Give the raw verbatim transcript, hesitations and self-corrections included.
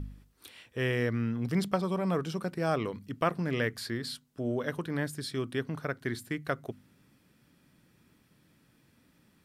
Ε, μου δίνεις πάσα τώρα να ρωτήσω κάτι άλλο. Υπάρχουν λέξεις που έχω την αίσθηση ότι έχουν χαρακτηριστεί κακό.